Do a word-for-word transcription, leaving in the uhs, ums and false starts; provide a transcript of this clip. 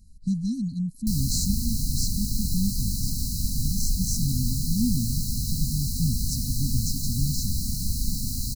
He then infers certain prescriptive methods, thus assigning meaning to the events of a given situation.